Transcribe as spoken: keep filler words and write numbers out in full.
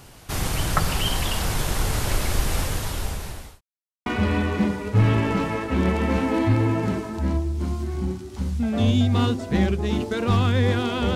Niemals werde ich bereuen.